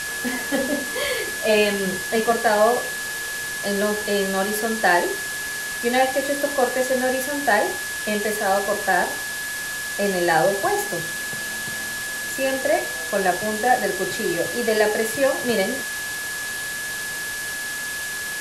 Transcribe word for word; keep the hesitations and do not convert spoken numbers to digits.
eh, he cortado en, lo, en horizontal, y una vez que he hecho estos cortes en horizontal, he empezado a cortar en el lado opuesto, siempre con la punta del cuchillo. Y de la presión, miren,